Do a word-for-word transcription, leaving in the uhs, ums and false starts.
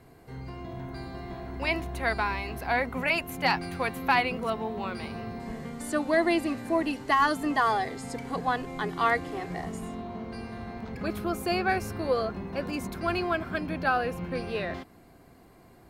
Wind turbines are a great step towards fighting global warming. So we're raising forty thousand dollars to put one on our campus, which will save our school at least twenty-one hundred dollars per year.